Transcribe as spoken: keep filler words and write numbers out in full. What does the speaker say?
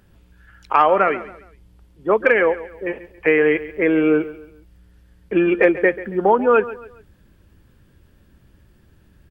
Ahora bien, yo creo que el, el, el testimonio del